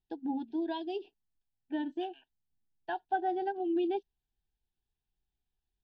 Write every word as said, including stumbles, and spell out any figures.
तो बहुत दूर आ गई घर से। तब पता चला मम्मी ने